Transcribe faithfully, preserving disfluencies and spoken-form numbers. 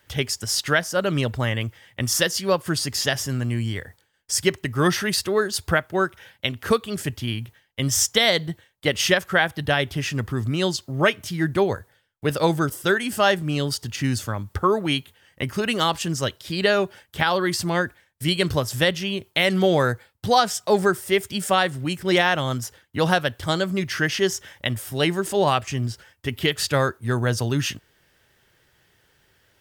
takes the stress out of meal planning, and sets you up for success in the new year. Skip the grocery stores, prep work, and cooking fatigue. Instead, get chef-crafted, dietitian-approved meals right to your door. With over thirty-five meals to choose from per week, including options like keto, calorie smart, vegan plus veggie, and more, plus over fifty-five weekly add-ons, you'll have a ton of nutritious and flavorful options to kickstart your resolution.